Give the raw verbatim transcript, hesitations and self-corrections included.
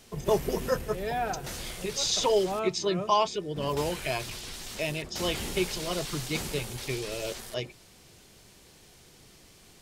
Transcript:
Yeah. It's so fuck, it's bro? impossible to roll catch, and it's like takes a lot of predicting to uh like